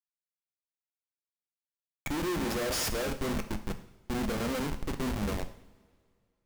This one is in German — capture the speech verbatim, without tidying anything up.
Tiro besaß zwei Grundstücke, die miteinander nicht verbunden waren.